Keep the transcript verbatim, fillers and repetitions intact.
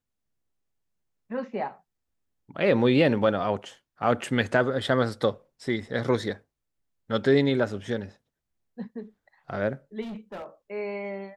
Rusia. Eh, muy bien, bueno, ouch. Ouch, me está, ya me asustó. Sí, es Rusia. No te di ni las opciones. A ver. Listo. Eh,